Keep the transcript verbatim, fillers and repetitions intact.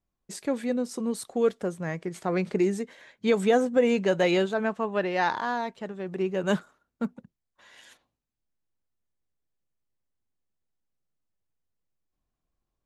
Isso que eu vi nos, nos curtas, né? Que eles estavam em crise e eu vi as brigas, daí eu já me apavorei. Ah, quero ver briga, não.